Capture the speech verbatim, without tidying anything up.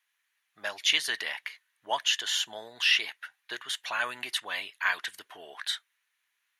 Melchizedek watched a small ship that was plowing its way out of the port.